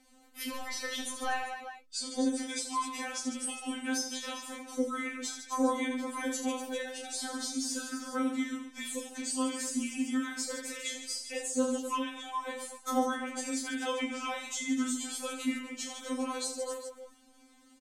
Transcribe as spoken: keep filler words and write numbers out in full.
If you are searching for support for this podcast and the following message come from co-creators. Corrigan provides wealth management services centered around you. They focus on exceeding your expectations and simplifying your life. Corrigan has been helping high achievers just like you enjoy their lives more.